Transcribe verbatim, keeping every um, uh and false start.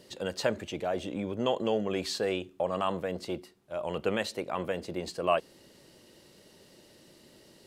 and a temperature gauge that you would not normally see on an unvented, uh, on a domestic unvented installation.